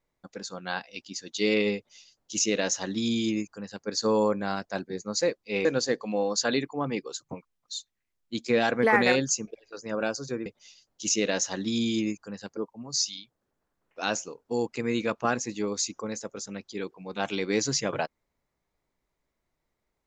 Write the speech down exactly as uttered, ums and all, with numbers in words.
una persona X o Y, quisiera salir con esa persona, tal vez, no sé, eh, no sé, como salir como amigos, supongamos, y quedarme con Claro. él sin besos ni abrazos, yo diré, quisiera salir con esa, pero como sí, hazlo. O que me diga, parce, yo sí con esta persona quiero como darle besos y abrazos.